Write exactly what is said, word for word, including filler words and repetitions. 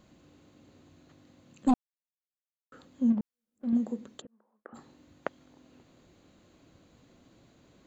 губки боба.